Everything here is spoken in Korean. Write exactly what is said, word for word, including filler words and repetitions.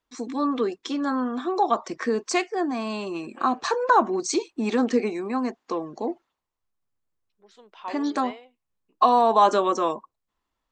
부분도 있기는 한 것 같아. 그 최근에 아 판다 뭐지? 이름 되게 유명했던 거? 무슨 팬더 바운데? 어 맞아, 맞아.